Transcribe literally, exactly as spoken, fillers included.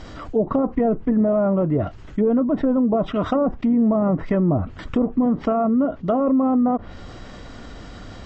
Okap gelip bilmeğanla diye. Yönü bu sözün başka has giyin mantıken var. Türkmenistan'ı darmanla